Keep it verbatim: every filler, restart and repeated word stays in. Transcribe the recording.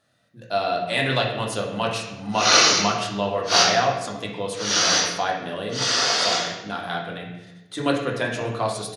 Uh, Anderlecht wants a much, much, much lower buyout, something closer to five million. Sorry, not happening. Too much potential and cost us